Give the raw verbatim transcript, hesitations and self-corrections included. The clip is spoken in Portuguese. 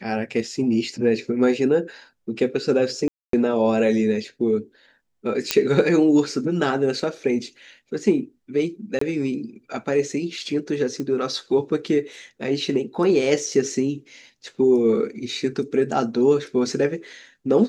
Caraca, é sinistro, né? Tipo, imagina o que a pessoa deve sentir na hora ali, né? Tipo, chegou um urso do nada na sua frente. Tipo assim, vem, devem vir aparecer instintos assim do nosso corpo que a gente nem conhece, assim. Tipo, instinto predador. Tipo, você deve não